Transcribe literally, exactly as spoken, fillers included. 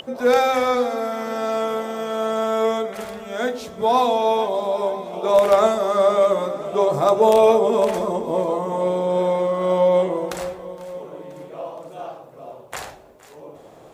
یک بام دارد دو هوا